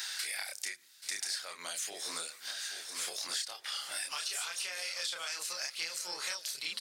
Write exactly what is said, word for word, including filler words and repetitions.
ja, dit, dit is gewoon mijn volgende, volgende, volgende stap. Had, je, had jij zeg maar, heel veel, heb je heel veel geld verdiend